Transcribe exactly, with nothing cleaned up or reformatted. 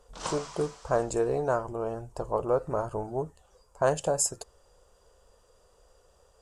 چون دو پنجرهی نقل و انتقالات محروم بود، پنج تا از ستونها